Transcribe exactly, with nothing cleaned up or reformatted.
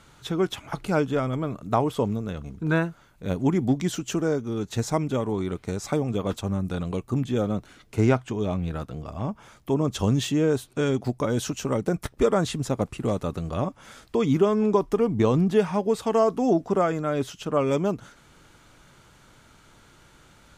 책을 정확히 알지 않으면 나올 수 없는 내용입니다. 네. 예, 우리 무기 수출의 그 제삼자로 이렇게 사용자가 전환되는 걸 금지하는 계약 조항이라든가 또는 전시의 국가에 수출할 땐 특별한 심사가 필요하다든가 또 이런 것들을 면제하고서라도 우크라이나에 수출하려면